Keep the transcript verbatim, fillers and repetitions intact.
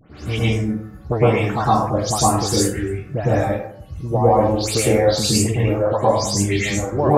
in brain complex spine surgery that widely share significantly across the nation of the world.